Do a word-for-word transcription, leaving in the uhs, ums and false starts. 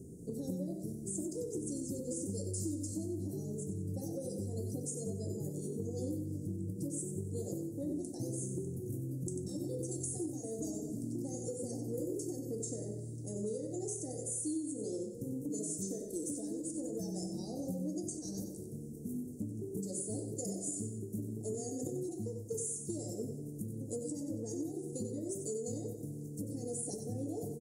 However, sometimes it's easier just to get two ten pounds. That way it kind of cooks a little bit more evenly. Just, you know, word of advice. I'm going to take some butter, though, that is at room temperature, and we are going to start seasoning this turkey. So I'm just going to rub it all over the top, just like this. And then I'm going to pick up the skin and kind of run my fingers in there to kind of separate it.